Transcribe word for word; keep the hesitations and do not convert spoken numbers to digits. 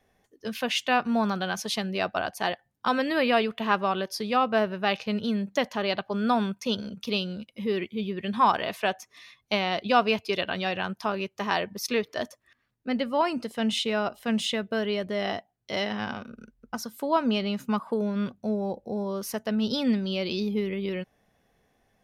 de första månaderna så kände jag bara att så här, ja men nu har jag gjort det här valet så jag behöver verkligen inte ta reda på någonting kring hur, hur djuren har det. För att eh, jag vet ju redan, jag har redan tagit det här beslutet. Men det var inte förrän jag, förrän jag började eh, alltså få mer information och, och sätta mig in mer i hur djuren